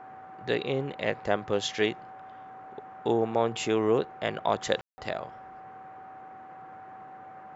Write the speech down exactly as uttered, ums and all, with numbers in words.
The Inn at Temple Street, Woo Mon Chew Road and Orchard Hotel